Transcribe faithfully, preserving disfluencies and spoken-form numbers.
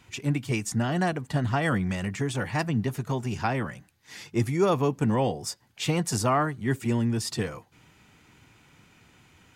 which indicates nine out of ten hiring managers are having difficulty hiring. If you have open roles, chances are you're feeling this too.